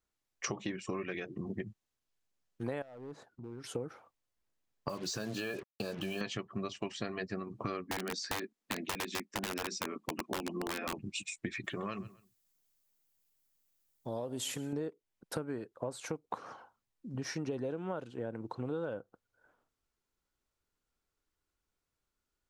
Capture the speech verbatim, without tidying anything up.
Çok iyi bir soruyla geldim bugün. Ne abi? Buyur sor. Abi sence yani dünya çapında sosyal medyanın bu kadar büyümesi yani gelecekte nelere sebep olur? Olumlu veya olumsuz bir fikrin var mı? Abi şimdi tabii az çok düşüncelerim var yani bu konuda da.